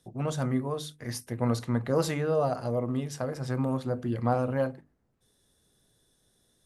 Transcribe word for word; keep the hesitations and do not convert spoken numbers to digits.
unos amigos este, con los que me quedo seguido a, a dormir, ¿sabes? Hacemos la pijamada real.